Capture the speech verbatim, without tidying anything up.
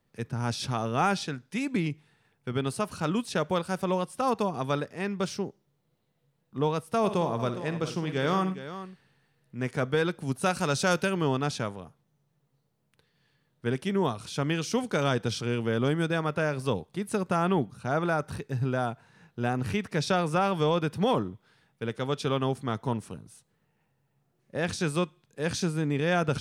את ההשערה של טיבי, ובנוסף חלוץ שהפועל חיפה לא רצתה אותו, אבל אין בשום... לא רצתה אותו, אבל אין בשום היגיון. נקבל קבוצה חלשה יותר מעונה שעברה. ולכינוח, שמיר שוב קרא את השריר, ואלוהים יודע מתי יחזור. קיצר תענוג, חייב להתח... לה... להנחית קשר זר ועוד אתמול, ולקוות שלא נעוף מהקונפרנס. איך שזאת, איך שזה נראה עד עכשיו,